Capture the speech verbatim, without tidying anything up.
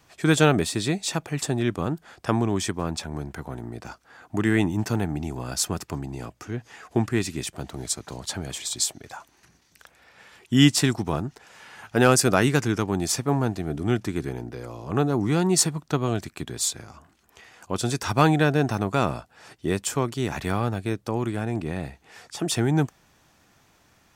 휴대전화 메시지 샵 팔공공일 번, 단문 오십 원, 장문 백 원입니다. 무료인 인터넷 미니와 스마트폰 미니 어플, 홈페이지 게시판 통해서도 참여하실 수 있습니다. 이이칠구 번, 안녕하세요. 나이가 들다 보니 새벽만 되면 눈을 뜨게 되는데요. 어느 날 우연히 새벽다방을 듣게 됐어요. 어쩐지 다방이라는 단어가 옛 추억이 아련하게 떠오르게 하는 게 참 재밌는